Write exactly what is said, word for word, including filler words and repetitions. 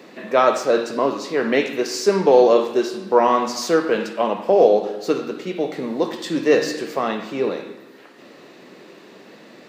God said to Moses, here, make the symbol of this bronze serpent on a pole so that the people can look to this to find healing.